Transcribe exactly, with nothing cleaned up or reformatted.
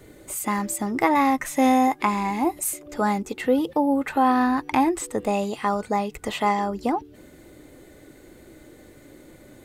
Samsung Galaxy S twenty-three Ultra, and today I would like to show you